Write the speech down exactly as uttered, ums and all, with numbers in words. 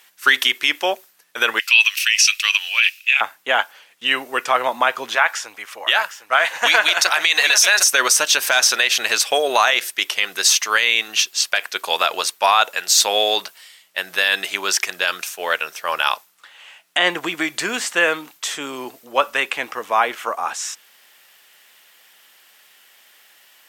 freaky people, and then we call them freaks and throw them away. Yeah, yeah. You were talking about Michael Jackson before. Yeah, right? we, we t- I mean, in a sense, there was such a fascination. His whole life became this strange spectacle that was bought and sold, and then he was condemned for it and thrown out. And we reduce them to what they can provide for us.